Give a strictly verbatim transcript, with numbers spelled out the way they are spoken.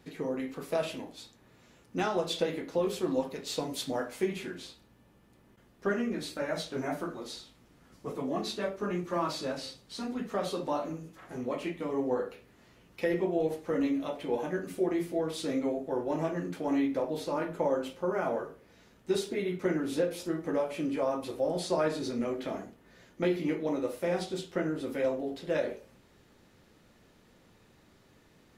security professionals. Now let's take a closer look at some smart features. Printing is fast and effortless. With a one-step printing process, simply press a button and watch it go to work. Capable of printing up to one hundred forty-four single or one hundred twenty double-sided cards per hour, this speedy printer zips through production jobs of all sizes in no time, making it one of the fastest printers available today.